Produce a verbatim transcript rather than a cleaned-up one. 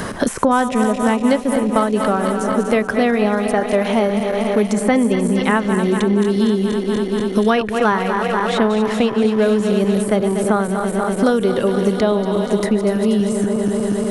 A squadron of magnificent bodyguards, with their clarions at their head, were descending the Avenue de Neuilly. The white flag, showing faintly rosy in the setting sun, floated over the dome of the Tuileries.